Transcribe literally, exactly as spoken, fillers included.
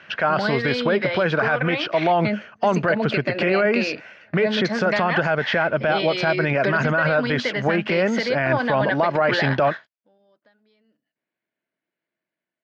Castles this week. A pleasure to have Mitch along on Breakfast with the Kiwis. Mitch, it's uh, time to have a chat about what's happening at Matamata this weekend, and from love racing dot